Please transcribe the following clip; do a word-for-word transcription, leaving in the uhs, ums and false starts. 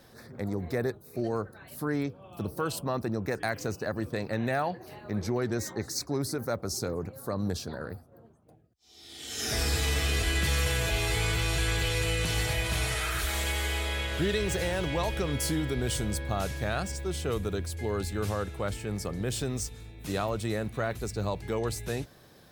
and you'll get it for free for the first month, and you'll get access to everything. And now, enjoy this exclusive episode from Missionary. Greetings and welcome to the Missions Podcast, the show that explores your hard questions on missions, theology, and practice to help goers think